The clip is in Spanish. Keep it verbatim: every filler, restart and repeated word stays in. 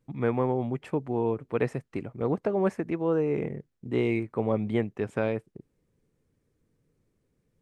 me muevo mucho por, por ese estilo. Me gusta como ese tipo de, de como ambiente, ¿sabes?